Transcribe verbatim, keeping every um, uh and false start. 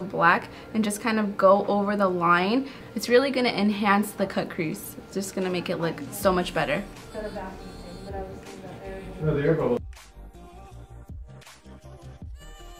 black and just kind of go over the line. It's really going to enhance the cut crease. It's just going to make it look so much better.